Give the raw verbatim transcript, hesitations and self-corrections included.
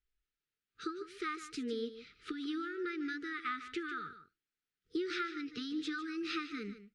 Hold fast to me, for you are my mother after all. You have an angel in heaven.